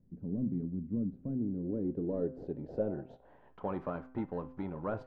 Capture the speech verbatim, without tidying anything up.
Colombia, with drugs finding their way to large city centers. twenty-five people have been arrested.